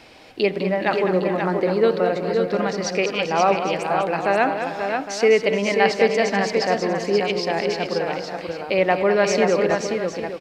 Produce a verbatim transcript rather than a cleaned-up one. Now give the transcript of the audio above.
Y el primer acuerdo que hemos mantenido todas las comunidades autónomas es que en la A B A U, que ya está aplazada, se determinen las fechas en las que se va a producir esa, esa prueba. El acuerdo ha sido que